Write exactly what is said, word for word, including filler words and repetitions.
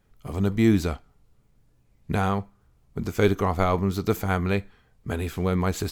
of an abuser. Now, with the photograph albums of the family, many from when my sister